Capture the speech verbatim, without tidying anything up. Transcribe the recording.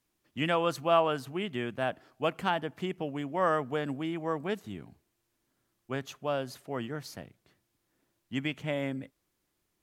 You know as well as we do that what kind of people we were when we were with you, which was for your sake. You became